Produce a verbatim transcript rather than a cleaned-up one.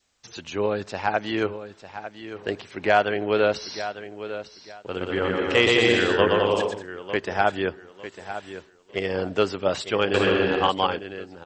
It's a joy to have you. Thank you for gathering with us. Whether it be on vacation or local, great to have you. And those of us joining in online.